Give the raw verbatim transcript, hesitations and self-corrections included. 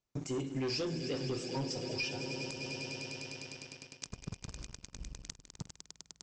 Le jeune pair de France s'approcha.